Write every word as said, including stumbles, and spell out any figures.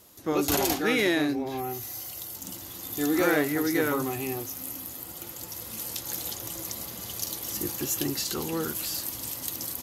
Let's turn the garbage disposal on. Here we go. All right, here we go. Burn my hands. See if this thing still works.